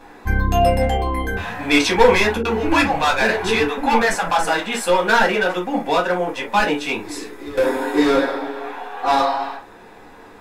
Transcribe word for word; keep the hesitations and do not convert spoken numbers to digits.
Neste momento, o Cuiabá garantido começa a passagem de som na Arena do Bombódromo de Parintins.